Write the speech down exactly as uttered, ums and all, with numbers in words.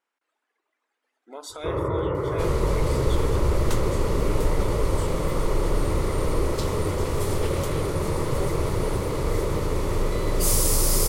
ما سعی خواهیم کرد عکس جدیدی از شما را